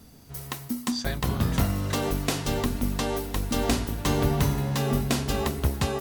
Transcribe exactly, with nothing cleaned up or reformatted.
Sample and track.